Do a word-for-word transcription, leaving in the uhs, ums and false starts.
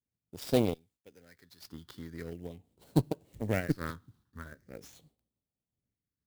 the singing, but then I could just E Q the old one. Right. So, right. That's